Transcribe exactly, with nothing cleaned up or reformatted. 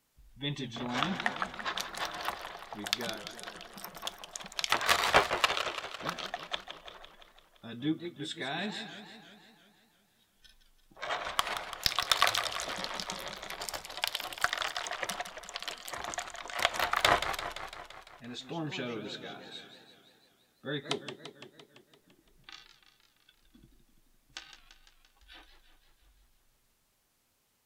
vintage line. We've got a Duke Disguise. And a Storm Shadow Disguise. Very cool.